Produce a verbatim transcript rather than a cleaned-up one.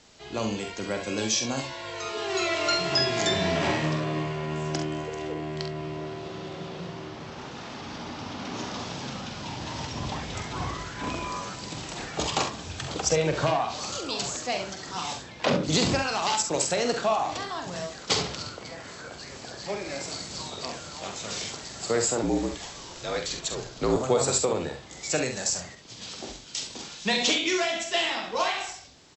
Long live the revolution, eh? Stay in the car. What do you mean, stay in the car? You just got out of the hospital. Stay in the car. Yeah, I will. Oh, I'm sorry. Sorry, son. Movement. No exit tool. No reports are still in there. Still in there, son. Now keep your heads down, right?